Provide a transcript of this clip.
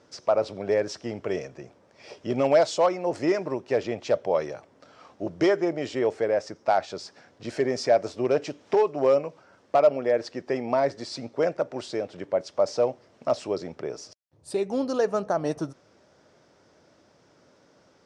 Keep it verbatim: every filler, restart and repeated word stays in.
para as mulheres que empreendem. E não é só em novembro que a gente apoia. O B D M G oferece taxas diferenciadas durante todo o ano para mulheres que têm mais de cinquenta por cento de participação nas suas empresas. Segundo o levantamento